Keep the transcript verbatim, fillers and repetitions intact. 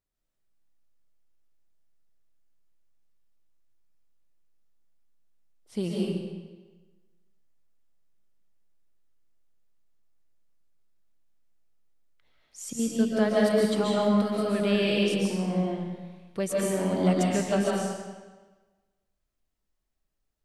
Sí, sí, total, yo he escuchado un montón sobre eso, como, pues como la explotación.